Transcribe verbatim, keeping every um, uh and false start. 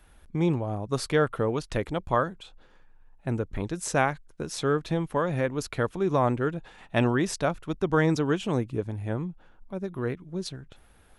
Meanwhile, the Scarecrow was taken apart, and the painted sack that served him for a head was carefully laundered and restuffed with the brains originally given him by the Great Wizard.